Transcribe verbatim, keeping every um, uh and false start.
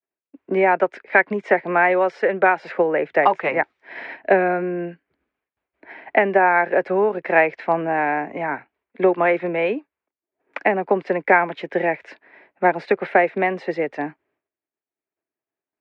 Ja, dat ga ik niet zeggen, maar hij was in basisschoolleeftijd. Oké. Okay. Ja. Um, en daar het horen krijgt van, uh, ja, loop maar even mee. En dan komt ze in een kamertje terecht waar een stuk of vijf mensen zitten.